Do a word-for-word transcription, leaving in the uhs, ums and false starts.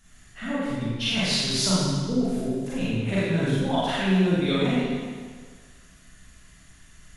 How can you jest with some awful thing, heaven knows what, hanging over your head?